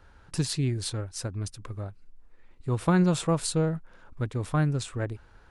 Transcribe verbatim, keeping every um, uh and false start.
"To see you, sir," said Mister Bogart. "You'll find us rough, sir, but you'll find us ready."